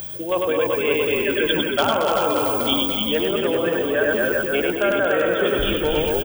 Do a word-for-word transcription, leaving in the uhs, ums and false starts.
Cuba fue el resultado y, y él lo que decía, él está a través de su equipo